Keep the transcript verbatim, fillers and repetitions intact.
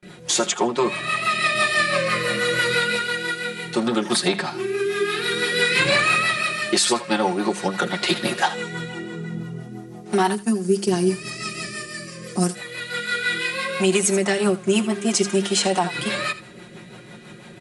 सच कहूं तो तुमने बिल्कुल सही कहा। इस वक्त मेरा ओवी को फोन करना ठीक नहीं था। मानक में ओवी की आई है और मेरी जिम्मेदारी उतनी ही बनती है जितनी की शायद आपकी।